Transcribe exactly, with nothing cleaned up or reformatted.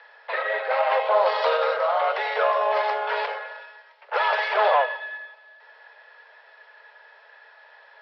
Radio. Radio.